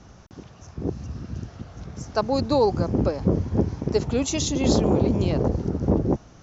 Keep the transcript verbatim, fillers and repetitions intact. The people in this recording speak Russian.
с тобой долго п ты включишь режим или нет